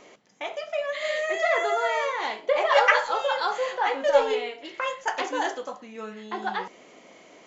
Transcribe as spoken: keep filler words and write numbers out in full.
anything famous meh actually I don't know eh that's why I also I also I feel that he he finds excuses to talk to you only